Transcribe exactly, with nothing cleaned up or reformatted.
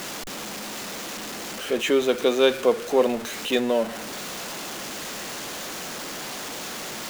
Хочу заказать попкорн к кино.